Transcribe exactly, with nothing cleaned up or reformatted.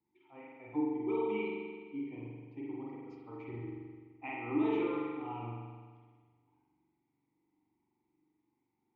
I, I hope you will be. You can take a look at this cartoon at your leisure. Um,